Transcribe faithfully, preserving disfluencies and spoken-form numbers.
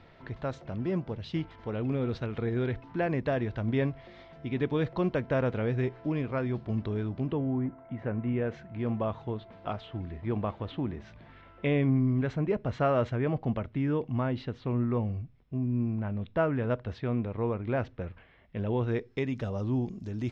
que estás también por allí, por alguno de los alrededores planetarios también, y que te podés contactar a través de uniradio punto edu punto uy y sandías guión bajos azules, guión bajo azules. En las sandías pasadas habíamos compartido My Chansons Longue, una notable adaptación de Robert Glasper, en la voz de Erykah Badu del disco